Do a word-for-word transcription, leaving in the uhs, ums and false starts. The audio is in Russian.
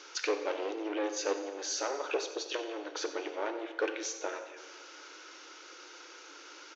Скополень является одним из самых распространенных заболеваний в Кыргызстане.